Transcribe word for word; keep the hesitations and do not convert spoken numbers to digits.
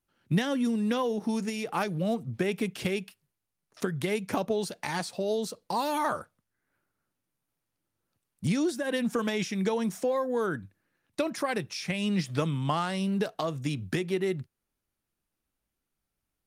Now you know who the I won't bake a cake for gay couples assholes are. Use that information going forward. Don't try to change the mind of the bigoted